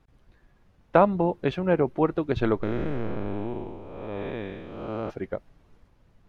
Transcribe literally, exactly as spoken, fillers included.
Tambo es un aeropuerto que se localiza en África.